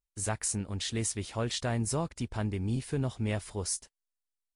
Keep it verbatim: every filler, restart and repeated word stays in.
Sachsen und Schleswig-Holstein sorgt die Pandemie für noch mehr Frust.